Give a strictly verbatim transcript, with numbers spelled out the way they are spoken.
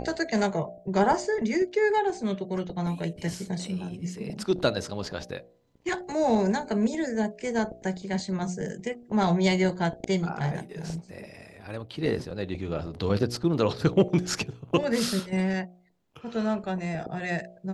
た時はなんかガラス、琉球ガラスのところとかなんか行った気がします。いいですね。作ったんですか、もしかして。いや、もうなんか見るだけだった気がします。で、まあお土産を買ってみたいな。いいですね。あれも綺麗ですよね、琉球ガラス。どうやって作るんだろうって思うんですけど。そうですね。あとなんかね、あれ、